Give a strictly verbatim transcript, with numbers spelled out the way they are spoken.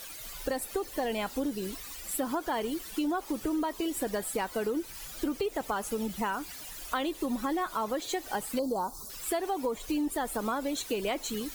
प्रस्तुत करण्यापूर्वी सहकारी किंवा कुटुंबातील सदस्याकडून त्रुटी तपासून घ्या आणि तुम्हाला आवश्यक असलेल्या सर्व गोष्टींचा समावेश केल्याची